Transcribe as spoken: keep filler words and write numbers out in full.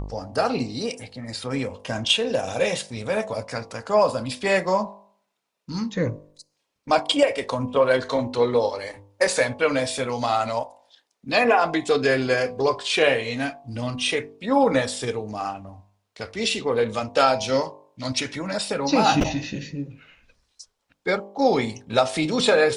può andare lì e che ne so io, cancellare e scrivere qualche altra cosa. Mi spiego? Mm? Sì, Ma chi è che controlla il controllore? È sempre un essere umano. Nell'ambito del blockchain non c'è più un essere umano. Capisci qual è il vantaggio? Non c'è più un essere sì, sì, sì, umano. sì, sì. Per cui la fiducia del